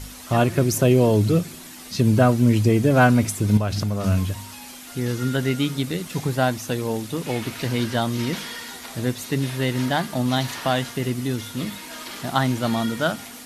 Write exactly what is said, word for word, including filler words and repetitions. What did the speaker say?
Harika bir sayı oldu. Şimdiden bu müjdeyi de vermek istedim başlamadan önce. Yağız'ın da dediği gibi çok özel bir sayı oldu. Oldukça heyecanlıyız. Web sitemiz üzerinden online sipariş verebiliyorsunuz. Aynı zamanda da